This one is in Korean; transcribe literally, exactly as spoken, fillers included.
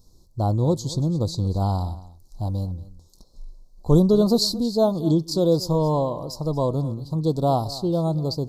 나누어 주시는 것이니라. 아멘. 고린도전서 십이 장 일 절에서 사도 바울은 형제들아 신령한 것에